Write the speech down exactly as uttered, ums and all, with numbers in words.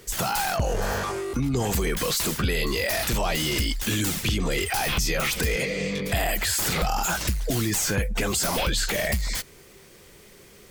Style. Новые поступления твоей любимой одежды. Экстра. Улица Комсомольская.